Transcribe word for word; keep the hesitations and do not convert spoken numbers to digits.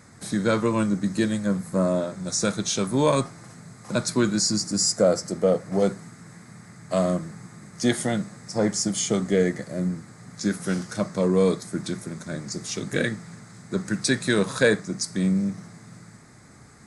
If you've ever learned the beginning of uh, Masechet Shavuot, that's where this is discussed, about what um, different types of shogeg and different kaparot for different kinds of shogeg. The particular chet that's being